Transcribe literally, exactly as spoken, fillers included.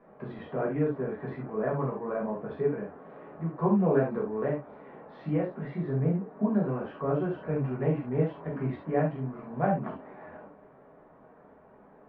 les històries de que si volem o no volem el pessebre. Diu, com no l'hem de voler? Si és precisament una de les coses que ens uneix més a cristians i musulmans.